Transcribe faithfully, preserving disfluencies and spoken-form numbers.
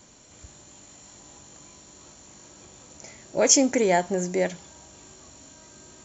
очень приятно сбер